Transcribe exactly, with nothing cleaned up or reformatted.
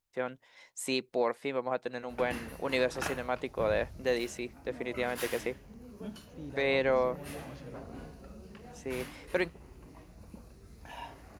Sí, por fin vamos a tener un buen universo cinemático de, de D C, definitivamente que sí. Sí, la verdad que sí, Pero, muy emocionante. sí, pero